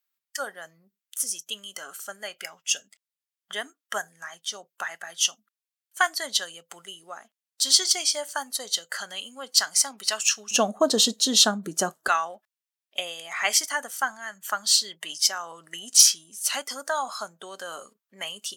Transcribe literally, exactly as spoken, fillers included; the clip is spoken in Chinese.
个人自己定义的分类标准，人本来就百百种，犯罪者也不例外，只是这些犯罪者可能因为长相比较出众，或者是智商比较高，诶，还是他的犯案方式比较离奇，才得到很多的媒体